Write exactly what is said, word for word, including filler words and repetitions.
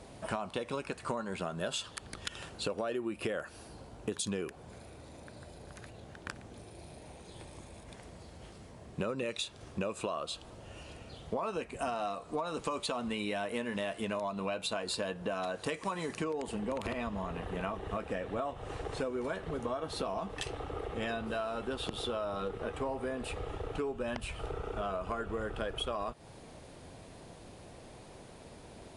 Tom, take a look at the corners on this. So why do we care? It's new. No nicks, no flaws. One of the uh, one of the folks on the uh, internet, you know, on the website said, uh, take one of your tools and go ham on it, you know. Okay, well, so we went and we bought a saw, and uh, this is uh, a twelve inch tool bench uh, hardware type saw.